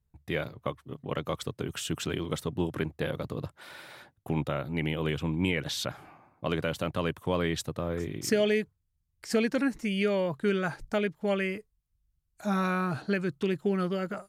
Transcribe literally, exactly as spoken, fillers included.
vuoden kaksituhattayksi syksyllä julkaistua blueprintia, joka tuota, kun tämä nimi oli jo sun mielessä. Oliko tämä jostain Talib Kweliista tai... Se oli, se oli todennäköisesti joo, kyllä. Talib Kweli äh, levyt tuli kuunneltu aika